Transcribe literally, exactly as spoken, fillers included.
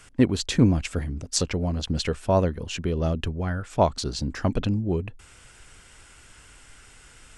It was too much for him that such a one as Mister Fothergill should be allowed to wire foxes in Trumpeton Wood.